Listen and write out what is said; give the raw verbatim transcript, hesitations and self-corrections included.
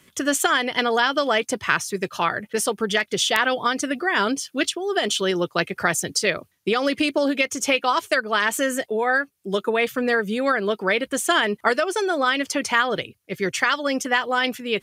to the sun and allow the light to pass through the card. This will project a shadow onto the ground, which will eventually look like a crescent too. The only people who get to take off their glasses or look away from their viewer and look right at the sun are those on the line of totality. If you're traveling to that line for the